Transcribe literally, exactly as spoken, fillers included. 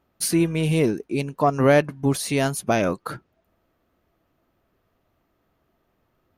See Mihiel in Konrad Bursian's Biog.